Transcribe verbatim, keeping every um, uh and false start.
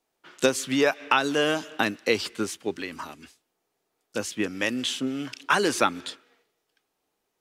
dass wir alle ein echtes Problem haben. Dass wir Menschen allesamt